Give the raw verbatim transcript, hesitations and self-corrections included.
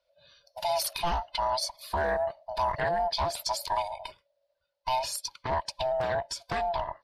These characters form their own Justice League, based at Immert Thunder.